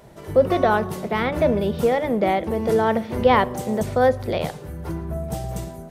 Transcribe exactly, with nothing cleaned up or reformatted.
Put the dots randomly here and there with a lot of gaps in the first layer.